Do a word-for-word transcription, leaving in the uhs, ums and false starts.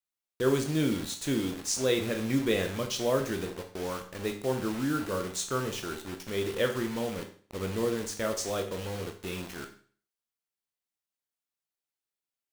There was news, too, that Slade had a new band much larger than before, and they formed a rear guard of skirmishers, which made every moment of a Northern scout's life a moment of danger.